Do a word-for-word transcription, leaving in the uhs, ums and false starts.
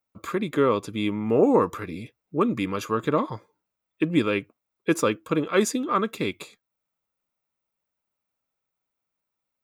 a pretty girl to be more pretty wouldn't be much work at all. It'd be like, it's like putting icing on a cake.